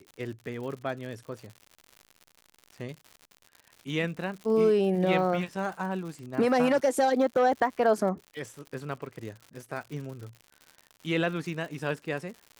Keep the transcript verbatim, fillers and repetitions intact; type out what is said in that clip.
el peor baño de Escocia, ¿sí? Y entran Uy, y, no. y empieza a alucinar. Me imagino que ese baño todo está asqueroso. Es, es una porquería, está inmundo. Y él alucina, ¿y sabes qué hace?